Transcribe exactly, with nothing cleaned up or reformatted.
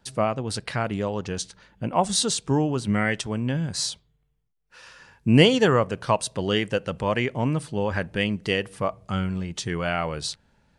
His father was a cardiologist, and Officer Sproul was married to a nurse. Neither of the cops believed that the body on the floor had been dead for only two hours.